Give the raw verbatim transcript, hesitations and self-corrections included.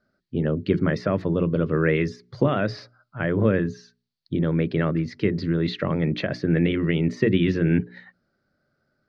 you know, give myself a little bit of a raise. Plus, I was, you know, making all these kids really strong in chess in the neighboring cities. And